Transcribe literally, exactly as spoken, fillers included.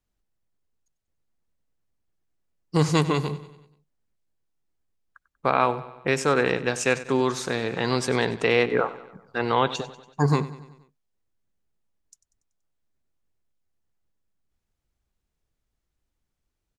Wow, eso de, de hacer tours eh, en un cementerio de noche.